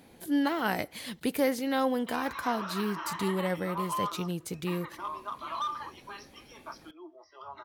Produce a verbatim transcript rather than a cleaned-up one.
It's not. Because, you know, when God called you to do whatever it is that you need to do,